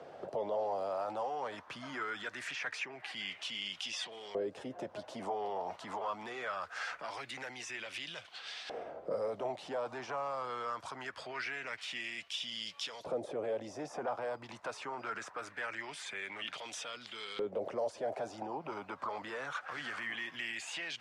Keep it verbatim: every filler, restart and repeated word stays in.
pendant un an, et puis il euh, y a des fiches actions qui, qui, qui sont écrites et puis qui vont, qui vont amener à, à redynamiser la ville. Euh, donc il y a déjà euh, un premier projet là qui est, qui, qui est en train de se réaliser, c'est la réhabilitation de l'espace Berlioz, c'est notre grande salle de donc l'ancien casino de, de Plombières. Oui, il y avait eu les, les sièges